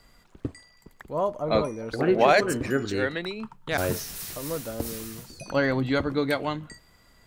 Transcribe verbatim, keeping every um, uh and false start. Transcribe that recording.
Well, I'm oh, going there. So what? What? Germany? Germany? Yeah. Nice. I'm more diamonds. Larry, would you ever go get one?